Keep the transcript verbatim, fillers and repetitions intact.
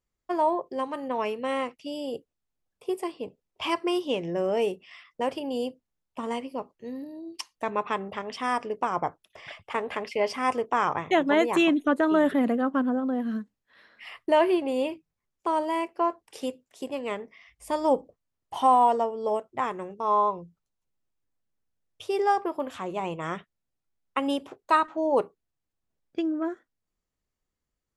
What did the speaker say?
แล้วแล้วมันน้อยมากที่ที่จะเห็นแทบไม่เห็นเลยแล้วทีนี้ตอนแรกพี่ก็แบบอืมกรรมพันธุ์ทั้งชาติหรือเปล่าแบบทั้งทั้งเชื้อชาติหรือเปล่าอ่ะอยากได้ก็ไม่อยากจีนเขาจังเลจีน ยค่ะอยากได้เก้าพันเขาจังเลยค่ะแล้วทีนี้ตอนแรกก็คิดคิดอย่างนั้นสรุปพอเราลดด่านน้องตองพี่เลิกเป็นคนขายใหญ่นะอันนี้กล้าพูดจริงปะ